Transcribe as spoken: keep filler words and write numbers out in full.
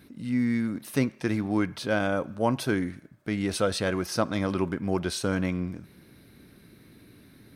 you think that he would uh, want to be associated with something a little bit more discerning